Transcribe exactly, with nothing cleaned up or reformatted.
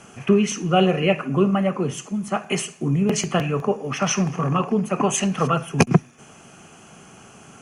Artuiz udalerriak goi mailako hezkuntza ez unibertsitarioko osasun-formakuntzako zentro bat zuen.